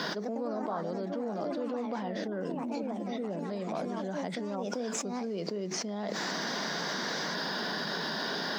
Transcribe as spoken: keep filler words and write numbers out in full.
你的工作能保留得住呢？最终不还是还是人类嘛，就是还是要和自己最亲爱的。